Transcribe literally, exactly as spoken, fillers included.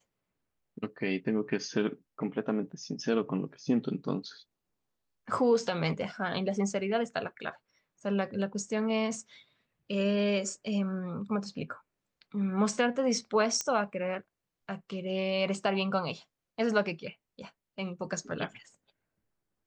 Ok, tengo que ser completamente sincero con lo que siento entonces. Justamente, ajá, en la sinceridad está la clave. O sea, la, la cuestión es, es em, ¿cómo te explico? Mm, Mostrarte dispuesto a querer, a querer estar bien con ella. Eso es lo que quiere, ya, en pocas palabras.